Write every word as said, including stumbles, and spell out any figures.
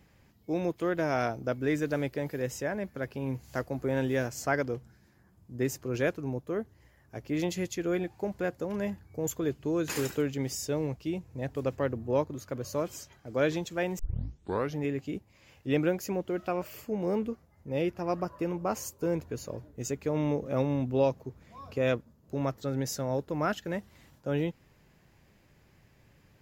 O motor da, da Blazer da Mecânica D S A, né, para quem está acompanhando ali a saga do, desse projeto do motor, aqui a gente retirou ele completão, né, com os coletores, coletor de emissão aqui, né, toda a parte do bloco, dos cabeçotes. Agora a gente vai iniciar a forging dele aqui. E lembrando que esse motor estava fumando, né, e estava batendo bastante, pessoal. Esse aqui é um, é um bloco que é uma transmissão automática, né, então a gente